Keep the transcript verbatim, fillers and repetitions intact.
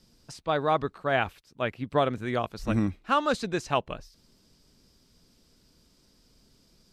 by Robert Kraft, like he brought him into the office. Like, mm-hmm. how much did this help us?